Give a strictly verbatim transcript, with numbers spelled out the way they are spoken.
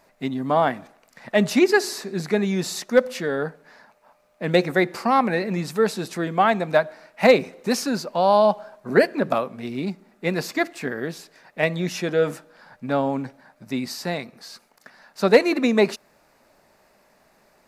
in your mind. And Jesus is going to use Scripture and make it very prominent in these verses to remind them that, hey, this is all written about me in the Scriptures, and you should have known these things. So they need to be make